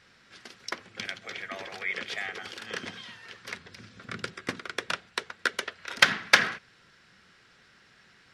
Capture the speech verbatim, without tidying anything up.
I'm gonna push it all the way to China.